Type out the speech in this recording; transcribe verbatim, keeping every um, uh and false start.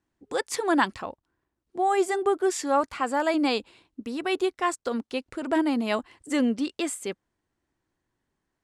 जोबोद सोमोनांथाव! बयजोंबो गोसोआव थाजालायनाय बेबायदि कास्टम केकफोर बानायनायाव जों दि एसेबां